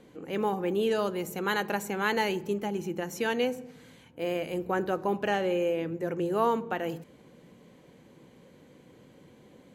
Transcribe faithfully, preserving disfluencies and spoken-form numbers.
Hemos venido de semana tras semana de distintas licitaciones eh, en cuanto a compra de, de hormigón para